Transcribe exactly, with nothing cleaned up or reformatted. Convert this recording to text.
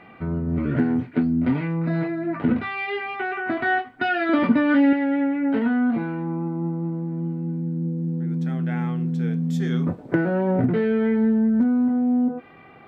Bring the tone down to two.